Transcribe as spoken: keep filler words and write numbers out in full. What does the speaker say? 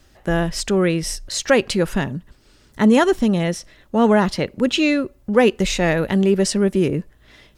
the stories straight to your phone. And the other thing is, while we're at it, would you rate the show and leave us a review?